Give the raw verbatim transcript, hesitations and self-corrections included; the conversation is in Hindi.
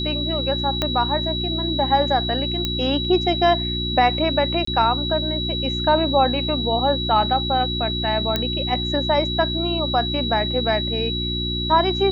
भी हो गया साथ में, बाहर जाके मन बहल जाता है। लेकिन एक ही जगह बैठे बैठे काम करने से इसका भी बॉडी पे बहुत ज्यादा फर्क पड़ता है। बॉडी की एक्सरसाइज तक नहीं हो पाती है बैठे बैठे, सारी चीज